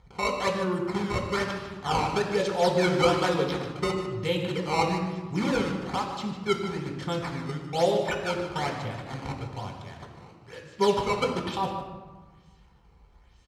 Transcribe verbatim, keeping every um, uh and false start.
Abi recruitment, uh, but you guys are all doing well. By the way, just a quick thank you to Aubrey. We were in the top two fifty in the country with all the podcast, on the podcast. Folks, up at the top.